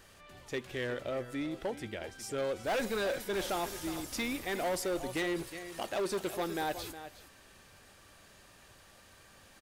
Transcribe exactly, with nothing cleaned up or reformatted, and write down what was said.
take care of the Poltegeist. So that is going to finish off the T and also the game. Thought that was just a fun match.